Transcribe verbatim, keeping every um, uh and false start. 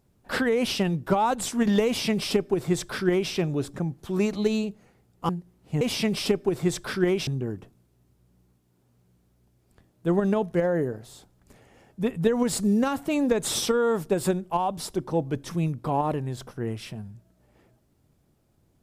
Creation, God's relationship with his creation was completely unhindered. Relationship with his creation. There were no barriers. There was nothing that served as an obstacle between God and his creation.